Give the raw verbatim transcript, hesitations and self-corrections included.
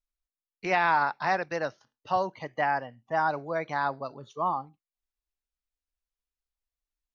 Yeah, I had a bit of poke at that and tried to work out what was wrong.